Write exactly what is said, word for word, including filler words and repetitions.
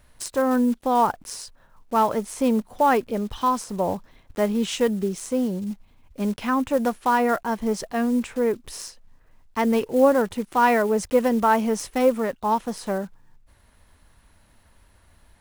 stern thoughts, while it seemed quite impossible that he should be seen, encountered the fire of his own troops, and the order to fire was given by his favorite officer.